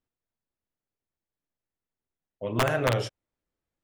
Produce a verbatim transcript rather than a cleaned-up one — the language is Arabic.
والله انا